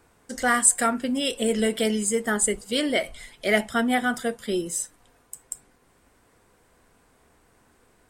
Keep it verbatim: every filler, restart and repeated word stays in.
Glass Company est localisée dans cette ville est la première entreprise.